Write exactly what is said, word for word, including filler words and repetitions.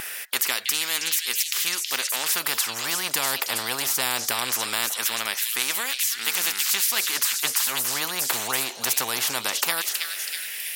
It's got demons, it's cute, but it also gets really dark and really sad. Dawn's Lament is one of my favorites because it's just like, it's it's a really great distillation of that character.